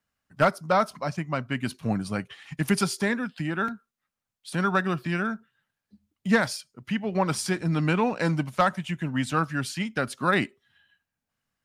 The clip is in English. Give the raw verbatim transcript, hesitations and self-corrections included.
That's that's I think my biggest point is like if it's a standard theater, standard regular theater, yes, people want to sit in the middle, and the fact that you can reserve your seat, that's great.